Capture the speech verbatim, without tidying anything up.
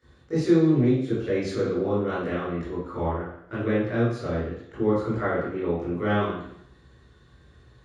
They soon reached the place where the one ran down into a corner, and went outside it towards comparatively open ground.